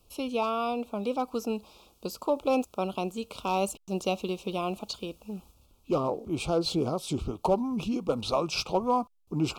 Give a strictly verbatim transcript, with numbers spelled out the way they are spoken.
Filialen von Leverkusen bis Koblenz, Bonn-Rhein-Sieg-Kreis sind sehr viele Filialen vertreten. Ja, ich heiße Sie herzlich willkommen hier beim Salzstreuer und ich